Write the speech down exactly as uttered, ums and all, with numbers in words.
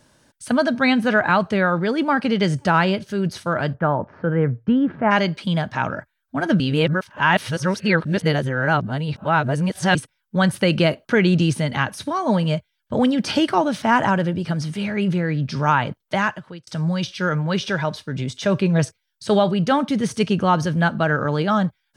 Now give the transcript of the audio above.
Some of the brands that are out there are really marketed as diet foods for adults. So they're defatted peanut powder. One of the once they get pretty decent at swallowing it. But when you take all the fat out of it, it becomes very, very dry. That equates to moisture, and moisture helps reduce choking risk. So while we don't do the sticky globs of nut butter early on,